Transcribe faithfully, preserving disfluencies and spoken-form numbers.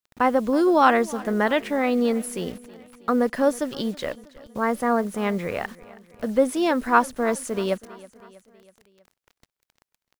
By the blue waters of the Mediterranean Sea, on the coast of Egypt, lies Alexandria, a busy and prosperous city of